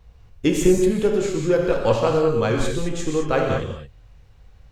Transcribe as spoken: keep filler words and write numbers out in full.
এই সেঞ্চুরিটা তো শুধু একটা অসাধারণ মাইলস্টোনই ছিল তাই নয়।